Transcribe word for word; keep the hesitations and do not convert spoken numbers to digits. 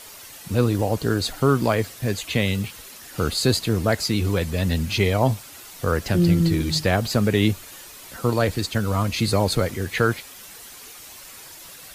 Lily Walters, her life has changed. Her sister, Lexi, who had been in jail for attempting mm. to stab somebody, her life has turned around. She's also at your church.